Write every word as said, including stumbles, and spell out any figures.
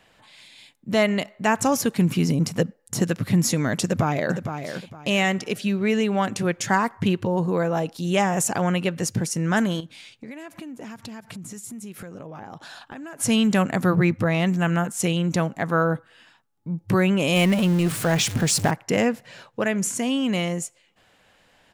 then that's also confusing to the to the consumer, to the buyer, the buyer, the buyer. And if you really want to attract people who are like, yes, I want to give this person money, you're going to have con- have to have consistency for a little while. I'm not saying don't ever rebrand, and I'm not saying don't ever bring in a new, fresh perspective. What I'm saying is